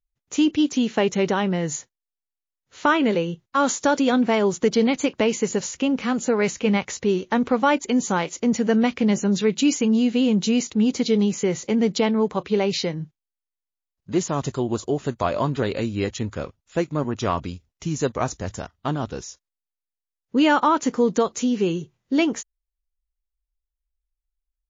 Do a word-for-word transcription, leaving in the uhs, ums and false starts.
T P T photodimers. Finally, our study unveils the genetic basis of skin cancer risk in X P and provides insights into the mechanisms reducing U V-induced mutagenesis in the general population. This article was authored by Andrei A. Yurchenko, Fatma Rajabi, Tiza Braspeta, and others. We are article dot T V, links